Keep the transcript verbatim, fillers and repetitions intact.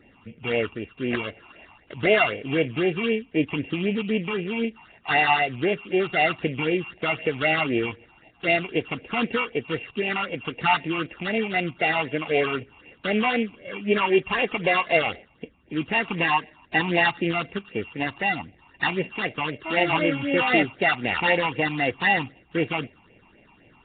Dorothy Steele. Boy, we're busy. We continue to be busy. Uh, this is our today's special value. And it's a printer, it's a scanner, it's a copier, twenty-one thousand orders. And then, you know, we talk about, oh, we talk about unlocking our pictures from our phone. I just checked, I have twelve fifty stuff photos on my phone. There's like